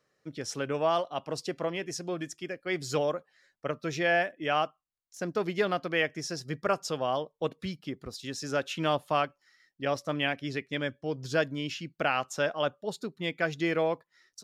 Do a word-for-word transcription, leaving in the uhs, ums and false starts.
tě sledoval a prostě pro mě ty jsi byl vždycky takový vzor, protože já jsem to viděl na tobě, jak ty ses vypracoval od píky, prostě, že jsi začínal fakt, dělal jsi tam nějaký, řekněme, podřadnější práce, ale postupně každý rok, co